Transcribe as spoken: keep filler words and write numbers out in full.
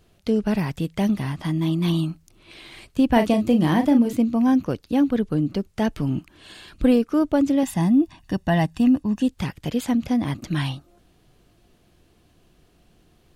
Tu parati tangga dan lain-lain. Di bagian tengah ada mesin pengangkut yang berbentuk tabung. Berikut penjelasan Kepala Tim Ugi Tak dari Samtan Atmain.